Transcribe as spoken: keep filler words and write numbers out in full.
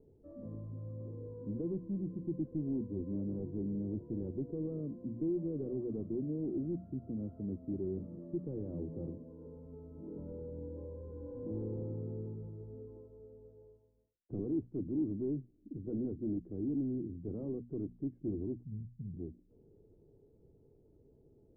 До восьмидесятипятигоддзя з дня народження Василя Быкова «Долгая дорога додому» гучыць у нашым эфире, читае аўтар. Товариство дружби з замежними країнами збирало туристичну групу.